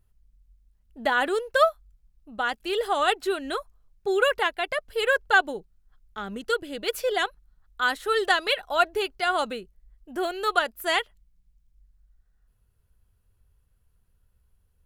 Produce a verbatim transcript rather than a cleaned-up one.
দারুণ তো! বাতিল হওয়ার জন্য পুরো টাকাটা ফেরত পাবো। আমি তো ভেবেছিলাম আসল দামের অর্ধেকটা হবে। ধন্যবাদ স্যার।